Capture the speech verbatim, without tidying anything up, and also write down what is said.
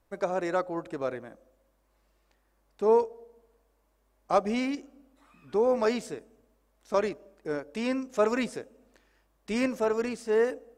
में कहा RERA court के बारे में। तो अभी दो मई से सॉरी तीन फरवरी से तीन फरवरी से